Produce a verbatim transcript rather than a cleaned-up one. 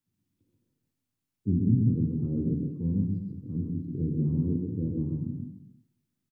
Im hinteren Teil des Turms befand sich der Saal der Wachen.